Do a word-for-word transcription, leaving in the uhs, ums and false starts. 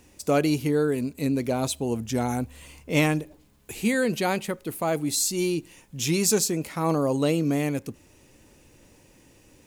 study here in, in the Gospel of John. And here in John chapter five, we see Jesus encounter a lame man at the